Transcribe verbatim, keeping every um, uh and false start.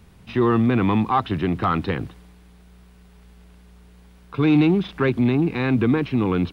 Sure minimum oxygen content. Cleaning, straightening, and dimensional inspection.